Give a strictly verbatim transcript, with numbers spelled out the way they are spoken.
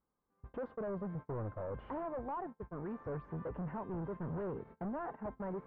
Just what I was looking for in college. I have a lot of different resources that can help me in different ways, and that helped my decision.